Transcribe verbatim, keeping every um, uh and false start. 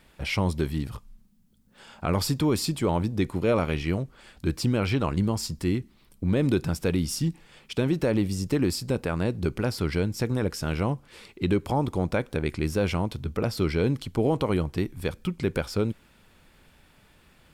la chance de vivre. Alors si toi aussi tu as envie de découvrir la région, de t'immerger dans l'immensité, ou même de t'installer ici, je t'invite à aller visiter le site internet de Place aux Jeunes Saguenay-Lac-Saint-Jean et de prendre contact avec les agentes de Place aux Jeunes qui pourront t'orienter vers toutes les personnes